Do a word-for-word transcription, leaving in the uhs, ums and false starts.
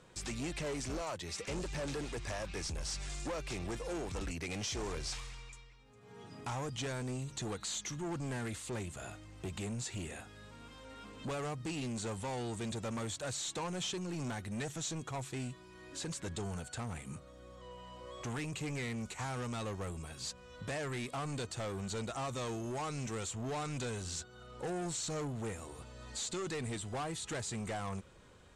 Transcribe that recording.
It's the U K's largest independent repair business, working with all the leading insurers. Our journey to extraordinary flavor begins here, where our beans evolve into the most astonishingly magnificent coffee since the dawn of time. Drinking in caramel aromas, berry undertones and other wondrous wonders. Also Will stood in his wife's dressing gown